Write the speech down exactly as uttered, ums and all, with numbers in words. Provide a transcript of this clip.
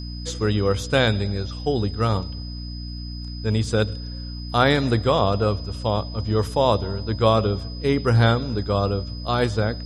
where you are standing is holy ground." Then he said, "I am the God of the fa- of your father, the God of Abraham, the God of Isaac,